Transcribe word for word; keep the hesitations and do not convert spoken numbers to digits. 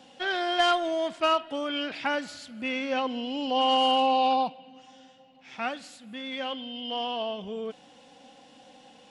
فقل حسبي الله حسبي الله